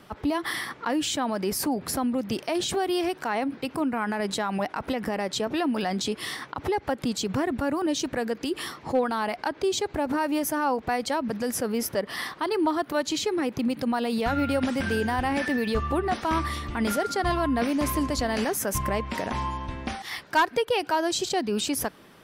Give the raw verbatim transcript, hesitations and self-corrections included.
आपल्या आयुष्यामध्ये सुख, समृद्धी, ऐश्वर हे कायम टिकून राहणार, ज्यामुळे आपल्या घराची, आपल्या मुलांची, आपल्या पतीची भरभरून अशी प्रगती होणार आहे। अतिशय प्रभावी असा हा उपाय, ज्याबद्दल सविस्तर आणि महत्त्वाची अशी माहिती मी तुम्हाला या व्हिडिओमध्ये देणार आहे। तर व्हिडिओ पूर्ण पहा आणि जर चॅनलवर नवीन असतील तर चॅनलला सबस्क्राईब करा। कार्तिकी एकादशीच्या दिवशी सक